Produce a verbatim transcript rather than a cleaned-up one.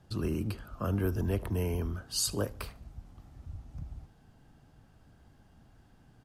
League under the nickname Slick.